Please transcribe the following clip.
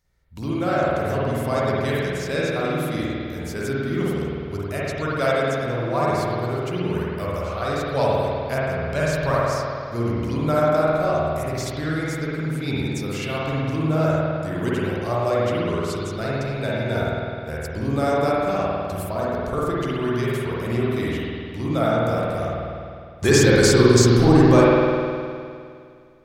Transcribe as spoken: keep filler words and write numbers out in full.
Blue Nile can help you find the gift that says how you feel and says it beautifully, with expert guidance and a wide assortment of jewelry of the highest quality at the best price. Go to Blue Nile dot com and experience the convenience of shopping Blue Nile, the original online jeweler since nineteen ninety-nine. That's Blue Nile dot com to find the perfect jewelry gift for any occasion. Blue Nile dot com. This episode is supported by